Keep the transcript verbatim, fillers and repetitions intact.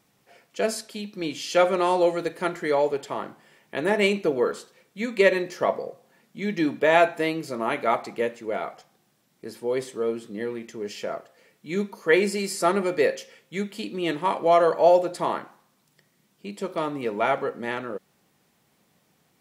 Just keep me shoving all over the country all the time. And that ain't the worst. You get in trouble. You do bad things and I got to get you out." His voice rose nearly to a shout. "You crazy son of a bitch. You keep me in hot water all the time." He took on the elaborate manner